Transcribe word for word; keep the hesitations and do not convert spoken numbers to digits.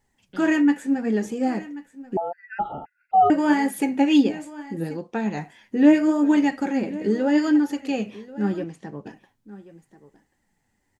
Corre a máxima velocidad, luego haz sentadillas, luego para, luego vuelve a correr, luego no sé qué. No, yo me estaba ahogando.